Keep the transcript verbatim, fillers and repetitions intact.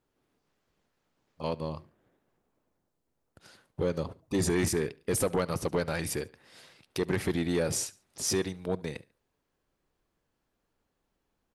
No, no. Bueno, dice, dice, está buena, está buena, dice, ¿qué preferirías? ¿Ser inmune